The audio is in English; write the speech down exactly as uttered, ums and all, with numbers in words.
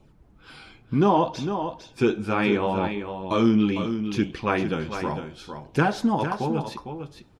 Not, not that they, that are, they are only, only to play those roles. roles. That's not That's quality. Not quality.